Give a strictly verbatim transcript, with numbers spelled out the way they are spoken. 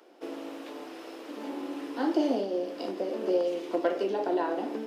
Antes de, de compartir la palabra,